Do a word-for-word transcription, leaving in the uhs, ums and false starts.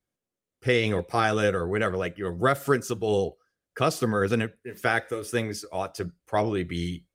paying or pilot or whatever, like your referenceable customers. And in, in fact, those things ought to probably be